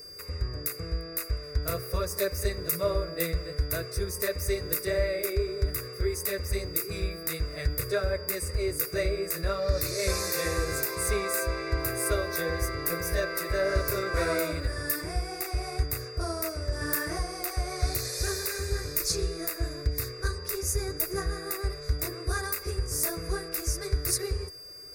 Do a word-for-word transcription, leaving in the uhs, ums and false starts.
Uh, four steps in the morning, uh, two steps in the day, three steps in the evening, and the darkness is ablaze, and all the angels cease, soldiers come step to the parade. Monkeys in the blood, and what a piece of work is meant to scream.